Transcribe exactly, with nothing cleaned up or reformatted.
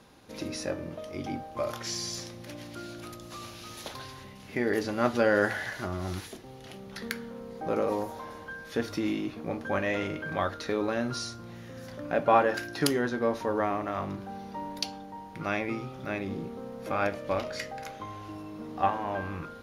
fifty-seven, eighty bucks. Here is another um, little fifty one point eight Mark two lens. I bought it two years ago for around um, ninety, ninety-five bucks. Um,